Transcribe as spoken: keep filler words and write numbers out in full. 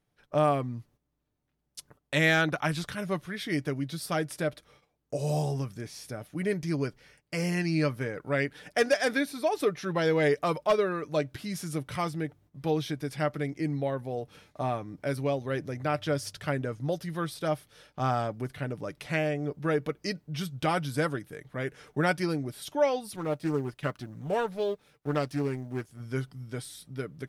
Um, and I just kind of appreciate that we just sidestepped all of this stuff. We didn't deal with any of it, right? And th- and this is also true, by the way, of other like pieces of cosmic bullshit that's happening in Marvel um as well, right? Like not just kind of multiverse stuff uh with kind of like Kang, right? But it just dodges everything, right? We're not dealing with Skrulls, we're not dealing with Captain Marvel, we're not dealing with the the the, the